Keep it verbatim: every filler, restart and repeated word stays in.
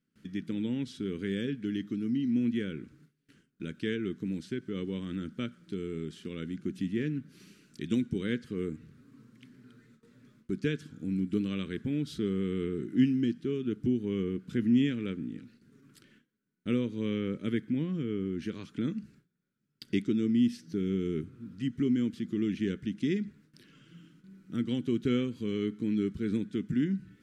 des tendances réelles de l'économie mondiale, laquelle, comme on sait, peut avoir un impact sur la vie quotidienne et donc pourrait être, peut-être, on nous donnera la réponse, une méthode pour prévenir l'avenir. Alors, avec moi, Gérard Klein, économiste diplômé en psychologie appliquée, un grand auteur qu'on ne présente plus,